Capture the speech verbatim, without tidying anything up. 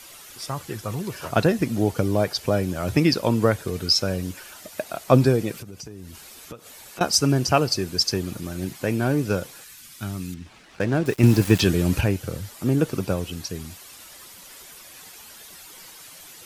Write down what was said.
Southgate's done all of that. I don't think Walker likes playing there. I think he's on record as saying, I'm doing it for the team. But that's the mentality of this team at the moment. They know that um, they know that individually on paper, I mean, look at the Belgian team.